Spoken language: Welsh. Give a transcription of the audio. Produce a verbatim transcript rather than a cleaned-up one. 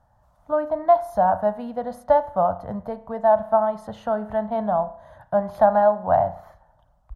Flwyddyn nesaf fe fydd yr Eisteddfod yn digwydd ar faes y Sioe Frenhinol yn Llanelwedd.